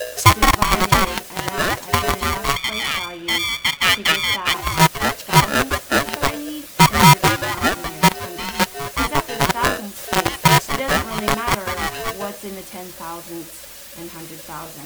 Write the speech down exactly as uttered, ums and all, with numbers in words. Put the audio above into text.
in the ten thousands and one hundred thousand.